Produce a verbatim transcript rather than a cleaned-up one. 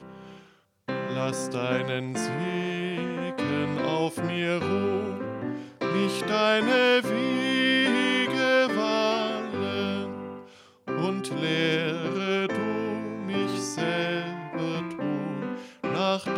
Lass deinen Segen auf mir ruhen, mich deine Wege wallen, und lehre du mich selber tun nach